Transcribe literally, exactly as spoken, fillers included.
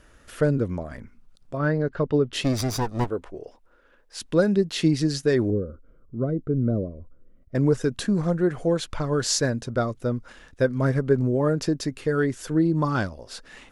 Friend of mine, buying a couple of cheeses at Liverpool. Splendid cheeses they were, ripe and mellow, and with a two hundred horsepower scent about them that might have been warranted to carry three miles